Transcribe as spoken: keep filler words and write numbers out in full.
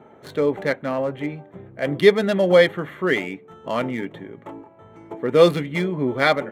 stove technology and given them away for free on YouTube. For those of you who haven't